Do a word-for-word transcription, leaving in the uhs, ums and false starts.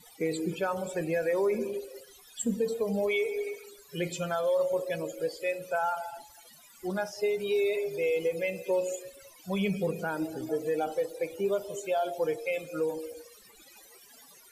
que escuchamos el día de hoy es un texto muy leccionador porque nos presenta una serie de elementos muy importantes. Desde la perspectiva social, por ejemplo,